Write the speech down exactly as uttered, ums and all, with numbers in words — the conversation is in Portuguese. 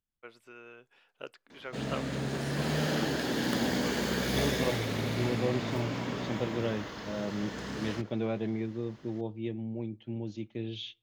Mas de... já, te... já gostava muito do som. Eu adoro o som, sempre adorei. Ahm, mesmo quando eu era miúdo, eu ouvia muito músicas